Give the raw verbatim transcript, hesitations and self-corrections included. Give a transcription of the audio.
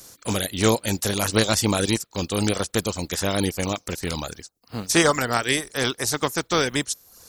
Hombre, yo entre Las Vegas y Madrid, con todos mis respetos, aunque se hagan IFEMA, prefiero Madrid. Sí, hombre, Madrid el, es el concepto de V I Ps